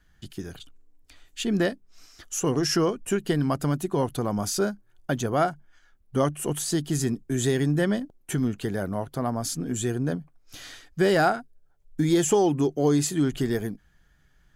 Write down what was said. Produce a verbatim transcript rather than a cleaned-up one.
ikidir. Şimdi soru şu. Türkiye'nin matematik ortalaması acaba dört yüz otuz sekizin üzerinde mi? Tüm ülkelerin ortalamasının üzerinde mi? Veya üyesi olduğu O E C D ülkelerin